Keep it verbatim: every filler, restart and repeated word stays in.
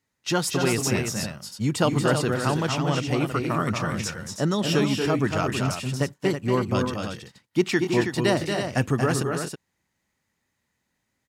Just the Just way it sounds. sounds. You tell you Progressive, Progressive how much you want to pay for car insurance, insurance, and they'll and show you coverage, coverage options that fit your budget. budget. Get your Get quote your today, today at Progressive. At Progressive.